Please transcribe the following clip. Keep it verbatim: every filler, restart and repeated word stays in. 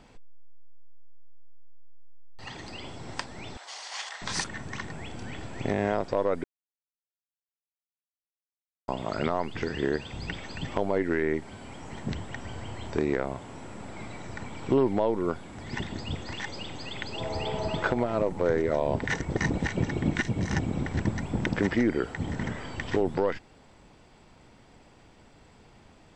Yeah, I thought I'd do uh, an armature here, homemade rig. The uh, little motor come out of a uh, computer, little brush